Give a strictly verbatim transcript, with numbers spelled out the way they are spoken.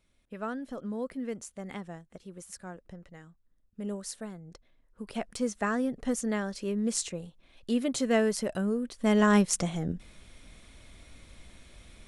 Ivan felt more convinced than ever that he was the Scarlet Pimpernel, Milor's friend, who kept his valiant personality a mystery, even to those who owed their lives to him.